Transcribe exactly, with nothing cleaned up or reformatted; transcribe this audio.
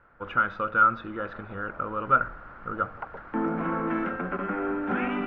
We'll try and slow it down so you guys can hear it a little better. Here we go.